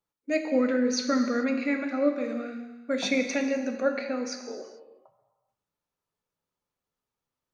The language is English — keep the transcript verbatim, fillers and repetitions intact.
McWhorter is from Birmingham, Alabama, where she attended the Burke Hill School.